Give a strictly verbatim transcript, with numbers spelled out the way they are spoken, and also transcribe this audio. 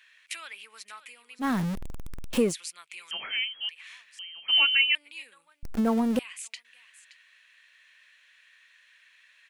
Surely he was not the only man. His was not the only house. No one knew. No one guessed.